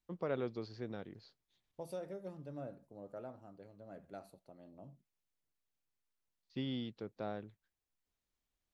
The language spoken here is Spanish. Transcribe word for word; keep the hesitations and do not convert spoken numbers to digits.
para los dos escenarios. O sea, creo que es un tema de, como lo que hablamos antes, es un tema de plazos también, ¿no? Sí, total.